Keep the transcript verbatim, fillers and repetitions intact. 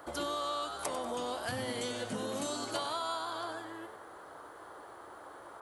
como el vulgar.